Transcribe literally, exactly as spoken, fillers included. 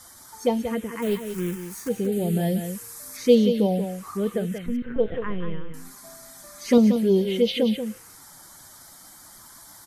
将他的爱子赐给我们，是一种何等深刻的爱呀！圣子是圣